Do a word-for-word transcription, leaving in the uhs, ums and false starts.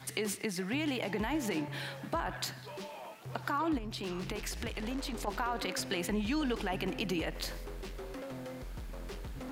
is, is really agonizing. But a cow lynching takes place, lynching for cow takes place, and you look like an idiot.